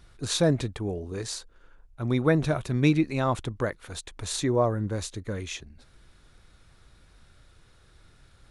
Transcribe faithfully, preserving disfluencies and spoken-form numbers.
assented to all this, and we went out immediately after breakfast to pursue our investigations.